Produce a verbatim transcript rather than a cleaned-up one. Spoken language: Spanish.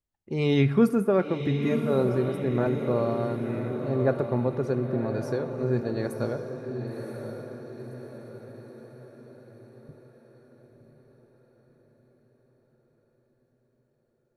Y justo estaba compitiendo, si no estoy mal, con El gato con botas, el último deseo. No sé si la llegaste a ver.